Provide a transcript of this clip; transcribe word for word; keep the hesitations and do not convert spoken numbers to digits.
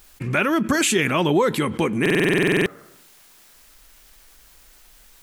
Better appreciate all the work you're putting in.